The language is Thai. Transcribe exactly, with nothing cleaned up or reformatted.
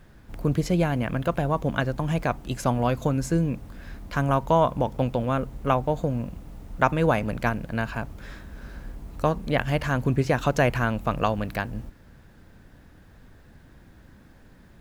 คุณพิชยาเนี่ยมันก็แปลว่าผมอาจจะต้องให้กับอีกสองร้อยคนซึ่งทางเราก็บอกตรงๆว่าเราก็คงรับไม่ไหวเหมือนกันนะครับก็อยากให้ทางคุณพิชยาเข้าใจทางฝั่งเราเหมือนกัน